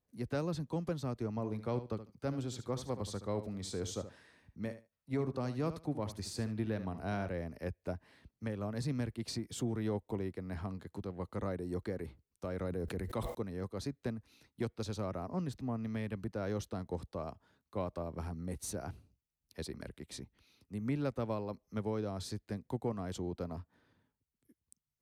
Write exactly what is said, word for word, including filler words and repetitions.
Ja tällaisen kompensaatiomallin kautta tämmöisessä kasvavassa kaupungissa, jossa me joudutaan jatkuvasti sen dilemman ääreen, että meillä on esimerkiksi suuri joukkoliikennehanke, kuten vaikka Raide Jokeri tai Raide Jokeri kakkonen, joka sitten, jotta se saadaan onnistumaan, niin meidän pitää jostain kohtaa kaataa vähän metsää esimerkiksi. Niin millä tavalla me voidaan sitten kokonaisuutena